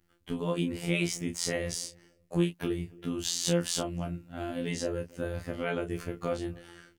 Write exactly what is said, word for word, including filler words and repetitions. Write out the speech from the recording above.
to go in haste, it says, quickly to serve someone. Uh, Elizabeth, uh, her relative, her cousin,